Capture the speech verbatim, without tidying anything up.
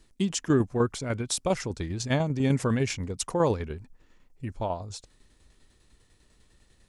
Each group works at its specialties, and the information gets correlated. He paused.